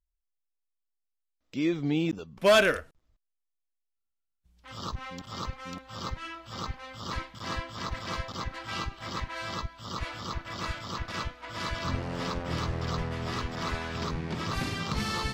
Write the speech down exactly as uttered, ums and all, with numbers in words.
Give me the butter.